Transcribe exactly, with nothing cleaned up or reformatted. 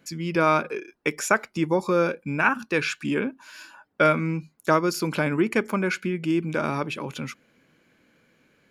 wieder exakt die Woche nach der Spiel. Ähm, da wird es so einen kleinen Recap von der Spiel geben. Da habe ich auch dann schon